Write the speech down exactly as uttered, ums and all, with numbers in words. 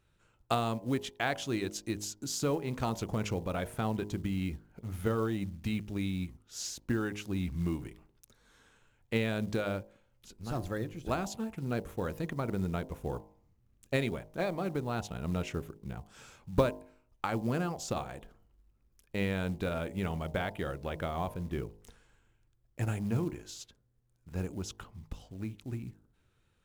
Um, which actually, it's it's so inconsequential, but I found it to be very deeply spiritually moving. And uh, sounds very interesting. Last night or the night before? I think it might have been the night before. Anyway, it might have been last night. I'm not sure for now. But I went outside, and uh, you know, in my backyard, like I often do, and I noticed that it was completely